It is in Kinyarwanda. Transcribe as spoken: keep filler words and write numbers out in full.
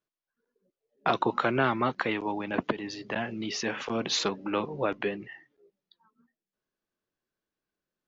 Ako kanama kayobowe na Perezida Nicéphore Soglo wa Benin